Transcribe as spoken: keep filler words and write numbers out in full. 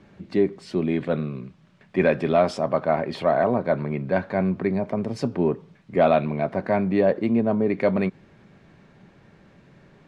Jake Sullivan. Tidak jelas apakah Israel akan mengindahkan peringatan tersebut. Galan mengatakan dia ingin Amerika meninggalkan